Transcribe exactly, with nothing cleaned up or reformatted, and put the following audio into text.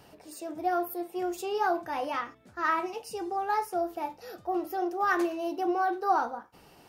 Și vreau să fiu și eu ca ea, harnic și bun la suflet, cum sunt oamenii din Moldova.